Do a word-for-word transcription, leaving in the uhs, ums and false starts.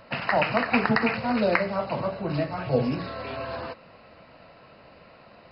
ขอบพระคุณทุกๆท่านเลยนะครับขอบพระคุณนะครับผม